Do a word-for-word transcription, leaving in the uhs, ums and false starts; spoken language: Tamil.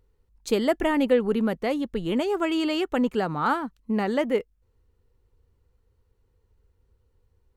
செல்லப்பிராணிகள் உரிமத்த இப்ப இணைய வழியிலேயே பண்ணிக்கலாமா? நல்லது.